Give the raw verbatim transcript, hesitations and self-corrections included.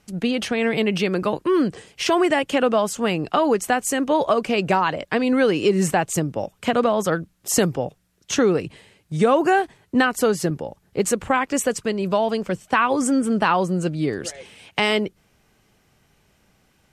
be a trainer in a gym and go, mm, show me that kettlebell swing. Oh, it's that simple? Okay, got it. I mean, really, it is that simple. Kettlebells are simple, truly. Yoga, not so simple. It's a practice that's been evolving for thousands and thousands of years. Right. And